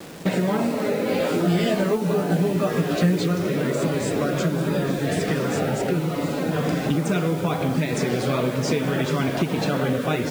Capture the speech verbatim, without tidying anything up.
Everyone, yeah, they're all got, they've all got the potential, haven't they? So it's like trying to figure out these skills, so it's good. You can tell they're all quite competitive as well. We can see them really trying to kick each other in the face.